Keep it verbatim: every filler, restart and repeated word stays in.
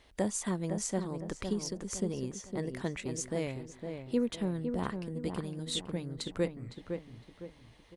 Thus having settled the peace of the cities and the countries there, he returned back in the beginning of spring to Britain.